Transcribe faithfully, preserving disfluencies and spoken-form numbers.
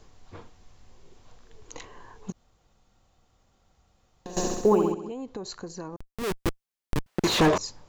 Ой, я не то сказала. Сейчас.